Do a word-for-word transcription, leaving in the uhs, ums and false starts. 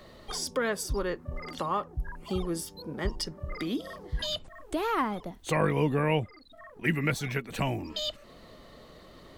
express what it thought he was meant to be? Dad! Sorry, little girl. Leave a message at the tone.